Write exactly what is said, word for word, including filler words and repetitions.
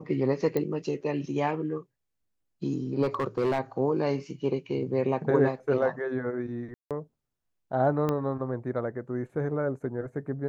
que yo le saqué el machete al diablo y le corté la cola, y si quiere que ver la Esa cola, es la la, que yo digo. Ah, no, no, no, no, mentira. La que tú dices es la del señor ese que es bien